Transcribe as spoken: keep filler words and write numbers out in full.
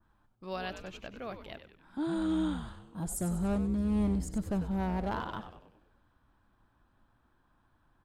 Vårat första bråk. Alltså hörni, ni ska få höra.